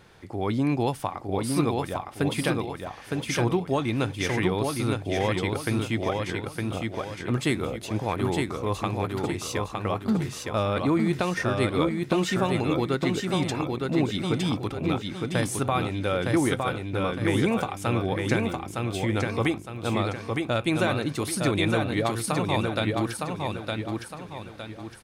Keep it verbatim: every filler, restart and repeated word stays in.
国、英国、法国四个国家分区占地，首都柏林呢也是由四国这个分区管这个分区管制。那么这个情况就和韩国就特别像，是吧？特别像。呃，由于当时这个由于东西方盟国的这个立场、目的和利益不同呢，在四八年的六月份，那么美英法三国占领三区呢合并，那么合并呃，并在呢一九四九年的五月二十三号呢单独单独单独单独。